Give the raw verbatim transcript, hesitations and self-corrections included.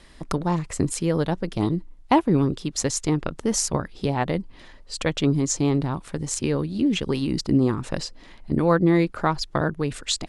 the wax and seal it up again. Everyone keeps a stamp of this sort, he added, stretching his hand out for the seal usually used in the office, an ordinary cross-barred wafer stamp.